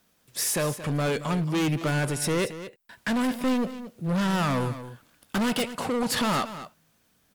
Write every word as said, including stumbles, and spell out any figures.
self-promote. I'm really bad at it. And I think, wow. And I get caught up